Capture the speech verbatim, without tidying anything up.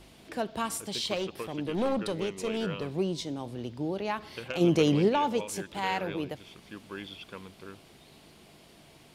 Pasta shape from the north of Italy, the region of Liguria, and they love it prepared with a few breezes coming through.